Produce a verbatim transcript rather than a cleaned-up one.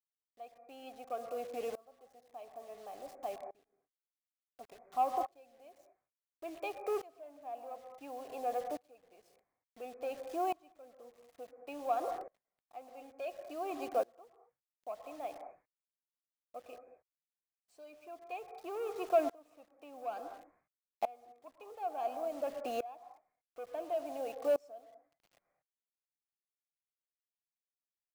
Like P is equal to, if you remember, this is five hundred minus five P. Okay, how to check this? We'll take two different value of Q in order to check this. We'll take Q is equal to fifty-one and we'll take Q is equal to forty-nine. Okay, so if you take Q is equal to fifty-one and putting the value in the T R, total revenue equation,